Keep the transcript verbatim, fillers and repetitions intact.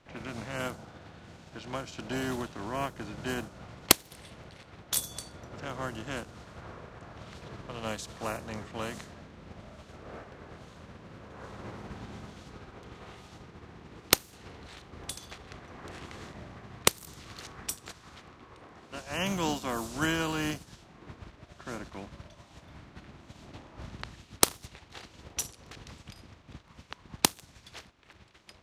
It didn't have as much to do with the rock as it did with how hard you hit. What a nice flattening flake. The angles are really critical.